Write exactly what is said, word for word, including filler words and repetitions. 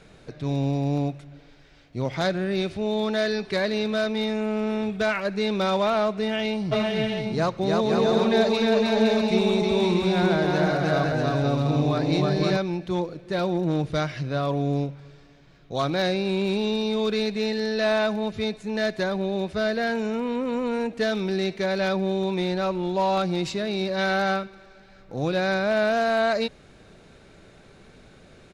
يحرفون الكلم من بعد مواضعه يقولون إن أوتيتم هذا فخذوه وإن لم تؤتوه فاحذروا ومن يرد الله فتنته فلن تملك له من الله شيئا أولئك